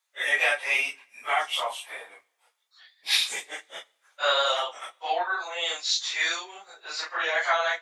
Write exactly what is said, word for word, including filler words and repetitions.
They got paid, Microsoft's paying them. uh, Borderlands two is a pretty iconic